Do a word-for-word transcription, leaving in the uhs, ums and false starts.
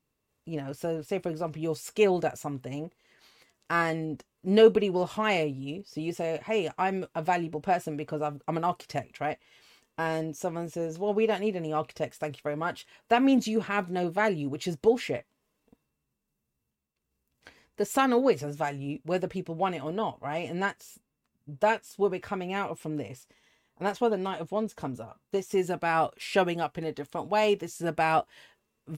You know, so say, for example, you're skilled at something and nobody will hire you. So you say, hey, I'm a valuable person because I'm, I'm an architect, right? And someone says, well, we don't need any architects, thank you very much. That means you have no value, which is bullshit. The sun always has value, whether people want it or not, right? And that's that's where we're coming out of from this. And that's why the Knight of Wands comes up. This is about showing up in a different way. This is about